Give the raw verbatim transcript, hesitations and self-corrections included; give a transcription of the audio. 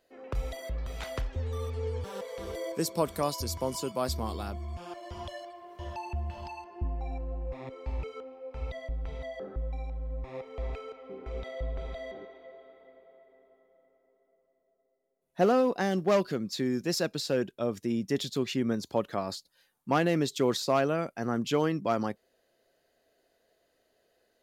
This podcast is sponsored by SmartLab. Hello and welcome to this episode of the Digital Humans podcast. My name is George Seiler and I'm joined by my